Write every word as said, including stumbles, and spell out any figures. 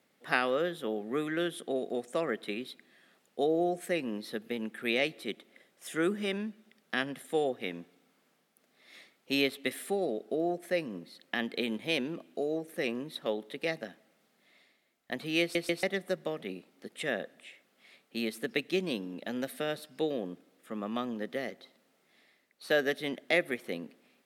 powers or rulers or authorities, all things have been created through him and for him. He is before all things, and in him all things hold together. And he is the head of the body, the church. He is the beginning and the firstborn from among the dead, so that in everything